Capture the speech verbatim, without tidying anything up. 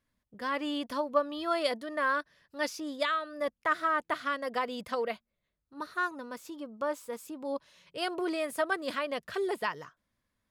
ꯒꯥꯔꯤ ꯊꯧꯕ ꯃꯤꯑꯣꯏ ꯑꯗꯨꯅ ꯉꯁꯤ ꯌꯥꯝꯅ ꯇꯍꯥ ꯇꯍꯥꯅ ꯒꯥꯔꯤ ꯊꯧꯔꯦ꯫ ꯃꯍꯥꯛꯅ ꯃꯁꯤꯒꯤ ꯕꯁ ꯑꯁꯤꯕꯨ ꯑꯦꯝꯕꯨꯂꯦꯟꯁ ꯑꯃꯅꯤ ꯍꯥꯏꯅ ꯈꯟꯂꯖꯥꯠꯂꯥ?